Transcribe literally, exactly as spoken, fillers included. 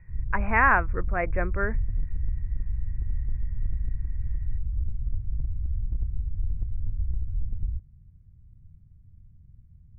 "I have," replied Jumper.